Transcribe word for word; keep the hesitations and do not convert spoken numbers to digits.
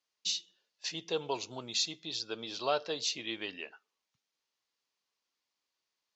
Fita amb els municipis de Mislata i Xirivella.